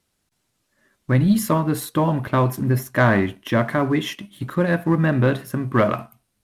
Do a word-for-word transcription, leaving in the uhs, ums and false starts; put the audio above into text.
When he saw the storm clouds in the sky, Jaka wished he could have remembered his umbrella.